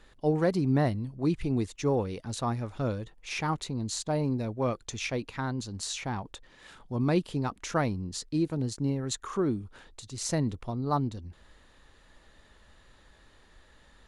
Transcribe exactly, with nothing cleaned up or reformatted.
Already men, weeping with joy, as I have heard, shouting and staying their work to shake hands and shout, were making up trains, even as near as Crewe, to descend upon London.